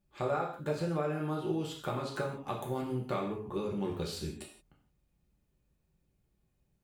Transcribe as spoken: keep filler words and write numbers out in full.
ہلاک گژھن والٮ۪ن منٛز اوس کم از کم اکوُہن ہُنٛد تعلُق غٲر مُلکس سۭتۍ۔